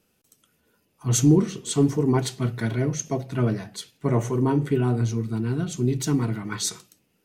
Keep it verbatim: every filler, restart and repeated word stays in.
Els murs són formats per carreus poc treballats, però formant filades ordenades units amb argamassa.